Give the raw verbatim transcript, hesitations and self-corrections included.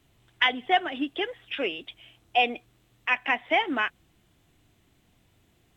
alisema he came straight and akasema